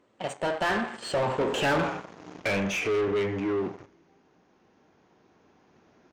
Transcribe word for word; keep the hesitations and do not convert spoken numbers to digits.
Esther Tan, Song Ho Kiam, and Chay Weng Yew.